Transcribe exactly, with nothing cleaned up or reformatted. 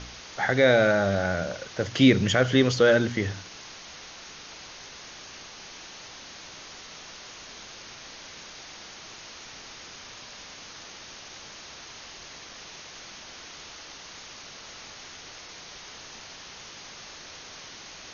حاجة تفكير، مش عارف ليه مستواي اقل فيها.